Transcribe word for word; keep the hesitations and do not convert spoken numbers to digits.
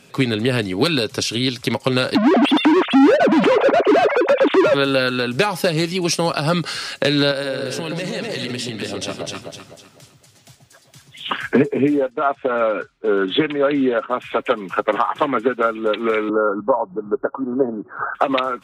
التكوين المهني ولا التشغيل كما قلنا البعثة هذه وشنو أهم شنو المهام اللي ماشيين بها إن شاء الله؟ هي بعثة جامعية خاصة خاطرها فما زاد البعد التكوين المهني، أما